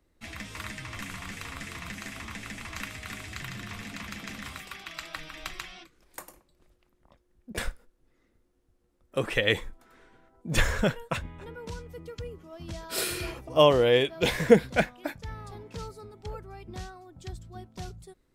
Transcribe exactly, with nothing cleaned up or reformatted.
Okay. All right.